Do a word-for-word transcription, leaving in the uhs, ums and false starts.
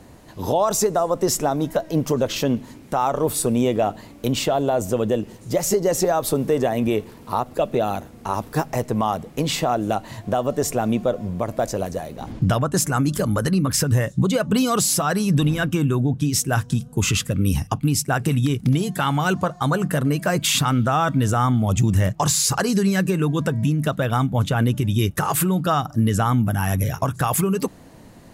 गौर से दावत इस्लामी का इंट्रोडक्शन, तारुफ सुनिएगा। इंशाअल्लाह अज़्ज़ व जल जैसे जैसे आप सुनते जाएंगे आपका प्यार, आपका एतमाद इंशाअल्लाह दावत इस्लामी पर बढ़ता चला जाएगा। दावत इस्लामी का मदनी मकसद है, मुझे अपनी और सारी दुनिया के लोगों की इस्लाह की कोशिश करनी है। अपनी इस्लाह के लिए नेक अमाल पर अमल करने का एक शानदार निज़ाम मौजूद है और सारी दुनिया के लोगों तक दीन का पैगाम पहुँचाने के लिए काफिलों का निज़ाम बनाया गया और काफिलों ने तो